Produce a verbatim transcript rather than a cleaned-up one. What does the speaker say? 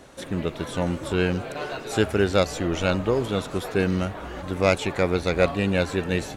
Dotyczący cyfryzacji urzędu. W związku z tym dwa ciekawe zagadnienia. Z jednej